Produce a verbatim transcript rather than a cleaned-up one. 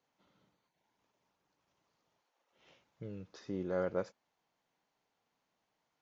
Mm, sí, la verdad es